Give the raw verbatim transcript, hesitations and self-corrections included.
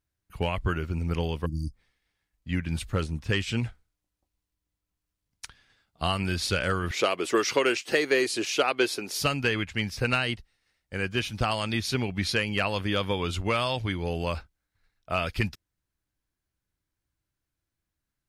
cooperative in the middle of Yuden's presentation on this uh, Erev Shabbos. Rosh Chodesh Teves is Shabbos and Sunday, which means tonight, in addition to Al Anisim, we'll be saying Ya'aleh V'yavo as well. We will uh, uh, continue.